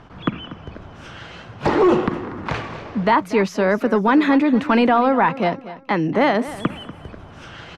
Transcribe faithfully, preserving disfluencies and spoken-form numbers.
That's your serve with a one hundred twenty dollar racket. And this